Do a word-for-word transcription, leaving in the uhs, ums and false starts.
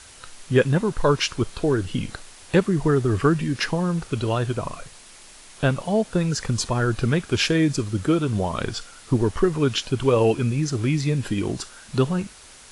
yet never parched with torrid heat. Everywhere their verdure charmed the delighted eye. And all things conspired to make the shades of the good and wise, who were privileged to dwell in these Elysian fields, delight